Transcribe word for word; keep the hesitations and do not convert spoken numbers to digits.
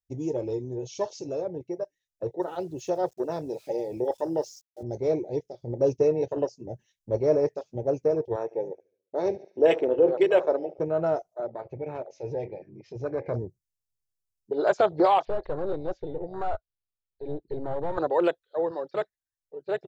كبيرة، لإن الشخص اللي هيعمل كده هيكون عنده شغف ونهى من الحياة، اللي هو خلّص مجال هيفتح في مجال تاني، يخلّص م مجال هيفتح في مجال تالت وهكذا، فاهم؟ لكن غير كده فأنا ممكن أنا أ باعتبرها سذاجة، يعني سذاجة كاملة. للأسف بيقع فيها كمان الناس اللي هم ال الموضوع، ما أنا باقول لك أول ما قُلت لك قُلت لك